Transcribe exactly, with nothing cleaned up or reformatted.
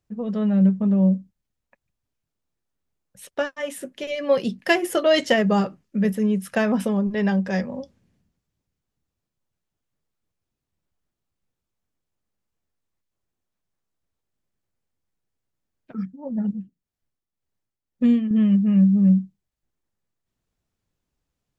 るほど、なるほど。スパイス系も一回揃えちゃえば別に使えますもんね、何回も。あ、そうなんです。うんうんうんうん。